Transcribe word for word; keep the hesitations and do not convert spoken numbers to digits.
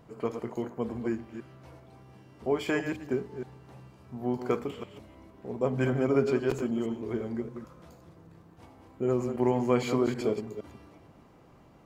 Etrafta korkmadım da ilgili. O şey gitti. Woodcutter. Oradan birimleri de çekersen iyi olur o yangın. Biraz bronzlaştılar içeride.